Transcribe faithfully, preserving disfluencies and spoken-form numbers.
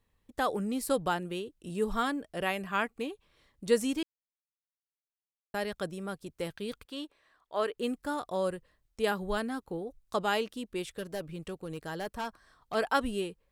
ता उन्नीस सौ बानवे यूहान राइनहार्ट ने जज़ीरे आसार क़दीमा की तहक़ीक़ की और इनका और तियाहुआना को क़बाइल की पेशकर्दा भेंटों को निकाला था और अब ये